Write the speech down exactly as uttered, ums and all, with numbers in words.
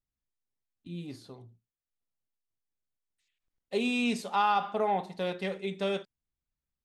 Isso. Isso. Ah, pronto. Então eu tenho, então eu